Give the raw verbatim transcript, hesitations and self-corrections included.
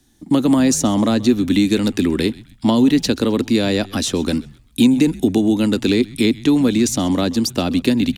ാത്മകമായ സാമ്രാജ്യ വിപുലീകരണത്തിലൂടെ മൗര്യ ചക്രവർത്തിയായ അശോകൻ ഇന്ത്യൻ ഉപഭൂഖണ്ഡത്തിലെ ഏറ്റവും വലിയ സാമ്രാജ്യം സ്ഥാപിക്കാനിരിക്കുന്നു.